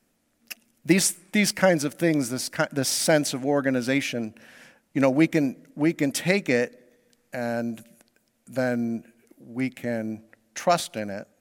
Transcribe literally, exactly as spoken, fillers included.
These these kinds of things, this this sense of organization, you know, we can we can take it and then we can trust in it